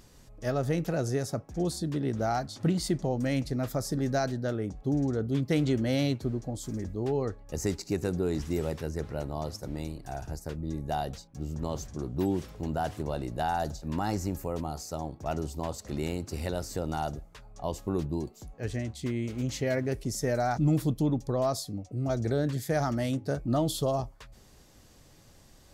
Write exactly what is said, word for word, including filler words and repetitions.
ela vem trazer essa possibilidade, principalmente na facilidade da leitura, do entendimento do consumidor. Essa etiqueta dois D vai trazer para nós também a rastreabilidade dos nossos produtos, com data de validade, mais informação para os nossos clientes relacionado aos produtos. A gente enxerga que será, num futuro próximo, uma grande ferramenta, não só